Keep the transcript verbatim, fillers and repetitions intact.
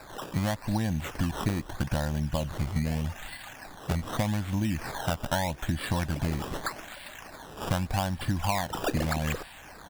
The rough winds do shake the darling buds of May, and summer's leaf hath all too short a date. Sometime too hot he lieth,